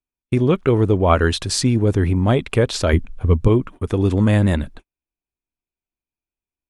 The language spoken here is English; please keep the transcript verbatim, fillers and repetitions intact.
He looked over the waters to see whether he might catch sight of a boat with a little man in it.